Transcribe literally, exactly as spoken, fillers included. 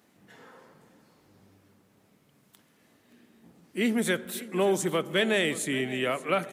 Ihmiset nousivat veneisiin ja lähtivät